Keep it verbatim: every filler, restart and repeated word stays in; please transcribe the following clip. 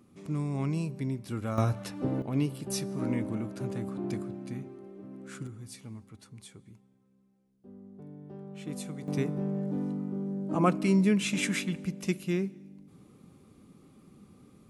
কোনো অনেক বিনিদ্র রাত, অনেক ইচ্ছে পূরণের গোলক ধাঁধায় ঘুরতে ঘুরতে শুরু হয়েছিল আমার প্রথম ছবি। সেই ছবিতে আমার তিনজন শিশু শিল্পীর থেকে